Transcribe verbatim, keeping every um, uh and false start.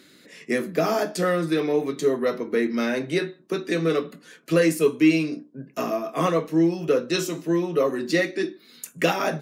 If God turns them over to a reprobate mind, get put them in a place of being uh, unapproved or disapproved or rejected, God